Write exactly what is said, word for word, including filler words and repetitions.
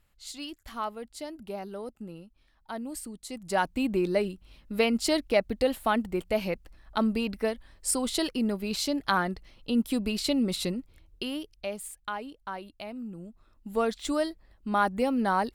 ਸ਼੍ਰੀ ਥਾਵਰਚੰਦ ਗਹਿਲੋਤ ਨੇ ਅਨੁਸੂਚਿਤ ਜਾਤੀ ਦੇ ਲਈ ਵੈਂਚਰ ਕੈਪੀਟਲ ਫੰਡ ਦੇ ਤਹਿਤ Ambedkar social innovation and incubation mission A S I I M ਨੂੰ ਵਰਚੁਅਲ ਮਾਧਿਅਮ ਨਾਲ